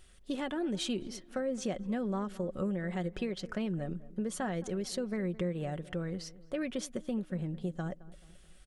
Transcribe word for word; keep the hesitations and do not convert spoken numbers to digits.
He had on the shoes, for as yet no lawful owner had appeared to claim them, and besides it was so very dirty out of doors. They were just the thing for him, he thought.